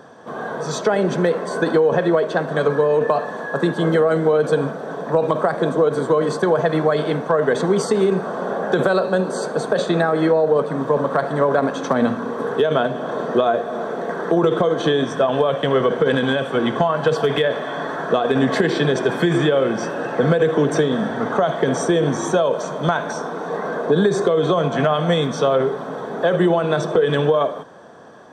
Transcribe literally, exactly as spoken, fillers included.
It's a strange mix that you're heavyweight champion of the world, but I think in your own words and Rob McCracken's words as well, you're still a heavyweight in progress. Are we seeing developments, especially now you are working with Rob McCracken, your old amateur trainer? Yeah, man. Like, all the coaches that I'm working with are putting in an effort. You can't just forget, like, the nutritionists, the physios, the medical team, McCracken, Sims, Selps, Max. The list goes on, do you know what I mean? So everyone that's putting in work